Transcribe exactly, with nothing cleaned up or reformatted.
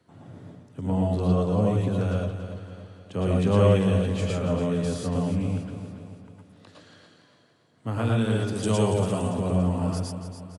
امامزادهایی که در جای جای کشورهای اسلامی محل ارتجاع و فناکار ما هست